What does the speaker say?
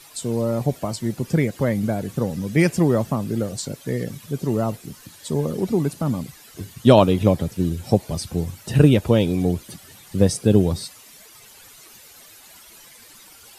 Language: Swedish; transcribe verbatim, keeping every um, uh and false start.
så eh, hoppas vi på tre poäng därifrån. Och det tror jag fan vi löser. Det, det tror jag alltid. Så otroligt spännande. Ja, det är klart att vi hoppas på tre poäng mot Västerås.